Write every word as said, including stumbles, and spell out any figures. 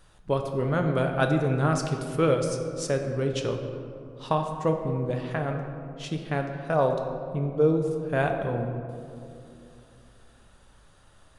"But remember, I didn't ask it first," said Rachel, half dropping the hand she had held in both her own.